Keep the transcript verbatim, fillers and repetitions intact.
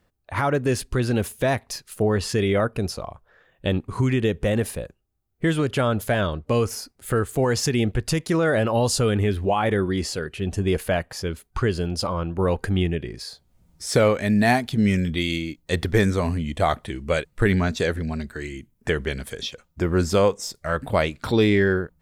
How did this prison affect Forest City, Arkansas? And who did it benefit? Here's what John found, both for Forest City in particular and also in his wider research into the effects of prisons on rural communities. So in that community, it depends on who you talk to, but pretty much everyone agreed they're beneficial. The results are quite clear.